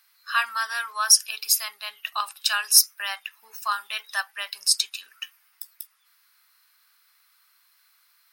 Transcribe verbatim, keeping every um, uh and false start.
Her mother was a descendant of Charles Pratt, who founded the Pratt Institute.